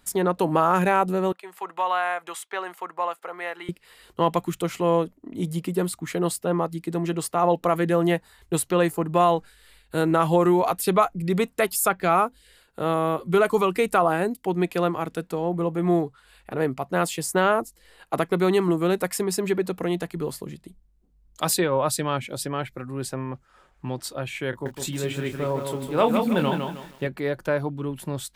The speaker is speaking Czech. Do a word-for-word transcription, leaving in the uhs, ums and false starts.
vlastně na to má hrát ve velkém fotbale, v dospělém fotbale v Premier League. No a pak už to šlo i díky těm zkušenostem a díky tomu, že dostával pravidelně dospělý fotbal nahoru. A třeba kdyby teď Saka uh, byl jako velký talent pod Mikelem Artetou, bylo by mu, já nevím, patnáct šestnáct a takhle by o něm mluvili, tak si myslím, že by to pro něj taky bylo složitý. Asi jo, asi máš, asi máš pravdu, že jsem moc až jako příliš rychle co udělal. Uvidíme, no, jak, jak ta jeho budoucnost